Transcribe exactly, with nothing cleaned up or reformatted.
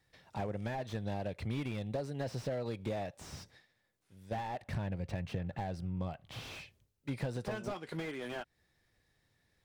I would imagine that a comedian doesn't necessarily get that kind of attention as much because it depends on the comedian. Yeah.